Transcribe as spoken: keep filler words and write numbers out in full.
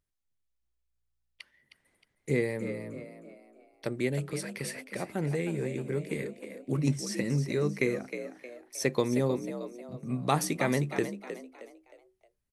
Em, También hay cosas que se escapan de ello. Yo creo que un incendio que se comió básicamente